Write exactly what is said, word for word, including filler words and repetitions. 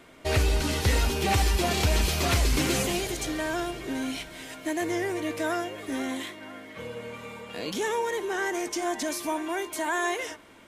Just one more time.